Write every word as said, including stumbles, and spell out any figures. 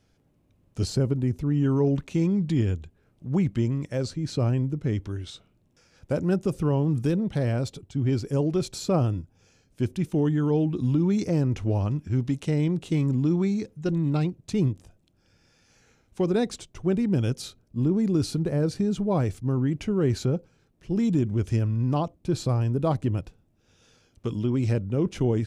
The seventy-three-year-old king did, weeping as he signed the papers. That meant the throne then passed to his eldest son, fifty-four-year-old Louis Antoine, who became King Louis the nineteenth. For the next twenty minutes, Louis listened as his wife, Marie Theresa, pleaded with him not to sign the document. But Louis had no choice